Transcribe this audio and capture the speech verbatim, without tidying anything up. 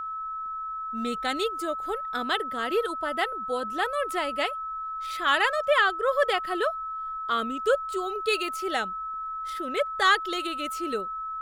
Mechanic যখন আমার গাড়ির উপাদান বদলানোর জায়গায় সারানোতে আগ্রহ দেখালো, আমি তো চমকে গেছিলাম! শুনে তাক লেগে গেছিল।